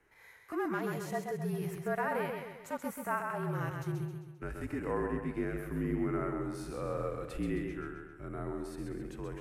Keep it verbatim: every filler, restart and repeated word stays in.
Come mai hai scelto di esplorare ciò che sta ai margini? I think it already began for me when I was uh, a teenager and I was, you know, intellectually